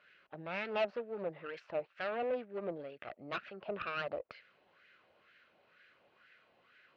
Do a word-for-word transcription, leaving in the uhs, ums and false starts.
A man loves a woman who is so thoroughly womanly that nothing can hide it.